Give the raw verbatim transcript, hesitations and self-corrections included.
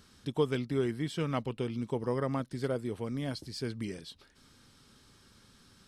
Δικό δελτίο ειδήσεων από το ελληνικό πρόγραμμα της ραδιοφωνίας της Ες Μπι Ες.